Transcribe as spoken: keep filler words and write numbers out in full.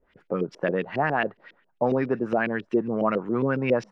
boats that it had, only the designers didn't want to ruin the